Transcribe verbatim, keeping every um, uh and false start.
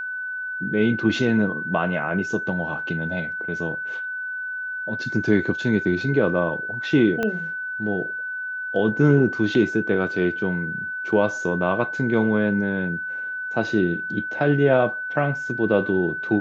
메인 도시에는 많이 안 있었던 것 같기는 해. 그래서 어쨌든 되게 겹치는 게 되게 신기하다. 혹시 어, 뭐 어느 도시에 있을 때가 제일 좀 좋았어? 나 같은 경우에는 사실 이탈리아, 프랑스보다도